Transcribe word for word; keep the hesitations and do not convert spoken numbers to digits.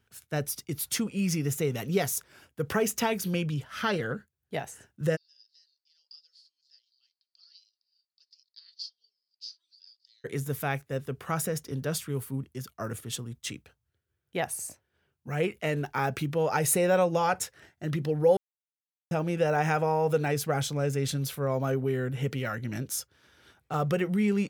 That's it's too easy to say that. Yes, the price tags may be higher. Yes. Than is the fact that the processed industrial food is artificially cheap. Yes. Right? And uh, people, I say that a lot, and people roll, tell me that I have all the nice rationalizations for all my weird hippie arguments. Uh, but it really